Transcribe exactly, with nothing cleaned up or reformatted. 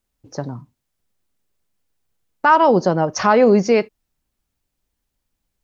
있잖아. 따라오잖아. 자유의지에